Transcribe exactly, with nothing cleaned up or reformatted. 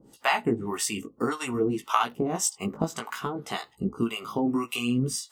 Backers will receive early release podcasts and custom content, including homebrew games,